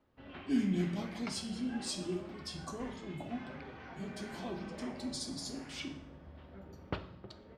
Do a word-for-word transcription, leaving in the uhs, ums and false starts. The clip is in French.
Il n'est pas précisé si les petits corps regroupent l'intégralité de ces objets.